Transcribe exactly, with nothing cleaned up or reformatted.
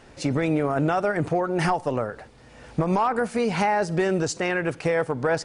You bring you another important health alert. Mammography has been the standard of care for breast